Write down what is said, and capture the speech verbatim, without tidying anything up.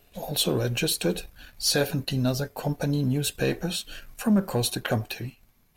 Also registered seventeen other company newspapers from across the country.